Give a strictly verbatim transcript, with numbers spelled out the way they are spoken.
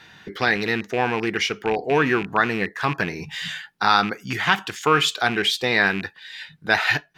playing an informal leadership role, or you're running a company, um, you have to first understand that